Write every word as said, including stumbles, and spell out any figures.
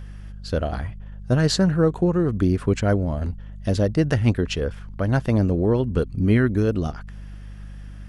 said I. Then I sent her a quarter of beef, which I won, as I did the handkerchief, by nothing in the world but mere good luck.